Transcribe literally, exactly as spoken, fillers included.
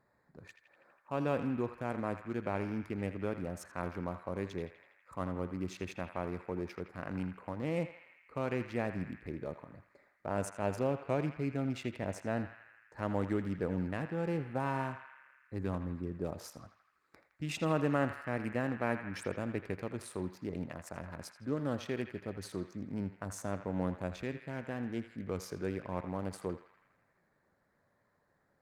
داشت. حالا این دختر مجبور برای اینکه مقداری از خرج و مخارج خانواده شش نفره خودش رو تأمین کنه کار جدیدی پیدا کنه و از قضا کاری پیدا میشه که اصلاً تمایلی به اون نداره و ادامه داستان. پیشنهاد من خریدن و گوش دادن به کتاب صوتی این اثر هست. دو ناشر کتاب صوتی این اثر رو منتشر کردن، یکی با صدای آرمان صلح